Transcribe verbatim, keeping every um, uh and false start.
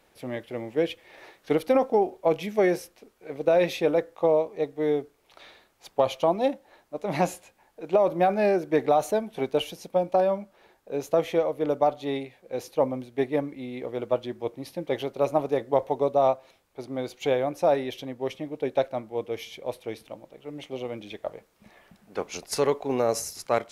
strumienie, o którym mówiłeś, który w tym roku o dziwo jest, wydaje się, lekko jakby spłaszczony, natomiast dla odmiany zbieg lasem, który też wszyscy pamiętają, stał się o wiele bardziej stromym zbiegiem i o wiele bardziej błotnistym, także teraz nawet jak była pogoda, powiedzmy, sprzyjająca i jeszcze nie było śniegu, to i tak tam było dość ostro i stromo, także myślę, że będzie ciekawie. Dobrze, co roku na start